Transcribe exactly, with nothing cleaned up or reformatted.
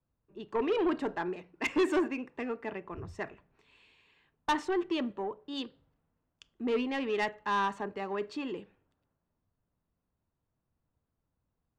Y comí mucho también, eso tengo que reconocerlo. Pasó el tiempo y me vine a vivir a, a Santiago de Chile.